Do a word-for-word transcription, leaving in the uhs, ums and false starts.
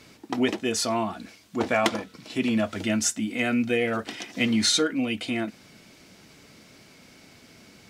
with this on without it hitting up against the end there, and you certainly can't